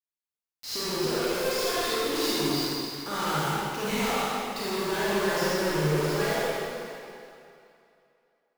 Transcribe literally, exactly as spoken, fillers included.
So the structural issues uh, can help to revitalize the memory as well.